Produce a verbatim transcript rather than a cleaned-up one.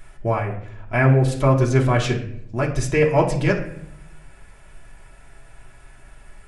Why, I almost felt as if I should like to stay altogether.